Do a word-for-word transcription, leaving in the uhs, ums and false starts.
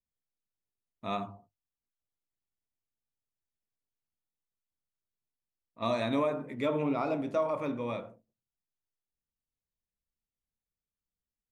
اه اه، يعني هو جابهم العالم بتاعه، قفل البواب.